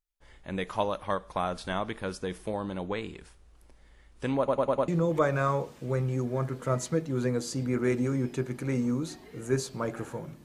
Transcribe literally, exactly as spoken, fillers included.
And they call it HAARP clouds now because they form in a wave. Then what, what, what, what? You know by now, when you want to transmit using a C B radio, you typically use this microphone.